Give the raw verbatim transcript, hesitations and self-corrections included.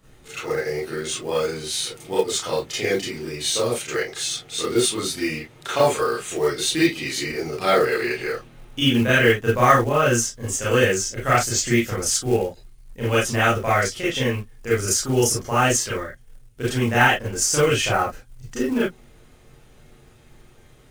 Toy Anchors was what was called Tanty Lee soft drinks. So this was the cover for the speakeasy in the bar area here. Even better, the bar was, and still is, across the street from a school. In what's now the bar's kitchen, there was a school supplies store. Between that and the soda shop, it didn't...